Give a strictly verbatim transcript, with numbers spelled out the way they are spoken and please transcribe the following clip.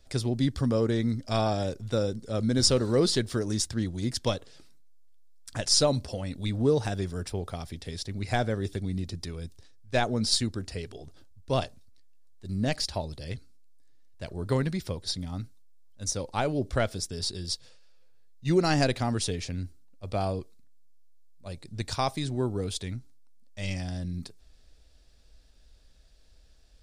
because we'll be promoting uh, the uh, Minnesota Roasted for at least three weeks. But at some point, we will have a virtual coffee tasting. We have everything we need to do it. That one's super tabled. But the next holiday that we're going to be focusing on, and so I will preface this, is you and I had a conversation about like the coffees we're roasting and